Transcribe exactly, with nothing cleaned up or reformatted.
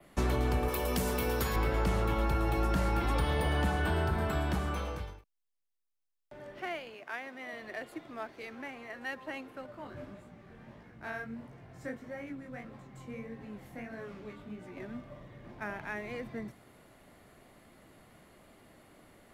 Hey, I am in a supermarket in Maine and they're playing Phil Collins. Um, so today we went to the Salem Witch Museum uh, and it has been